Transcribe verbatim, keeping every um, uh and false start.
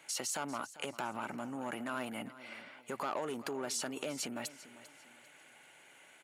Se sama epävarma nuori nainen, joka olin tullessani ensimmäistä.